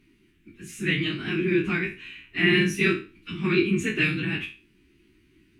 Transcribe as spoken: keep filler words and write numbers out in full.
svängen överhuvudtaget. Så jag har väl insett det under det här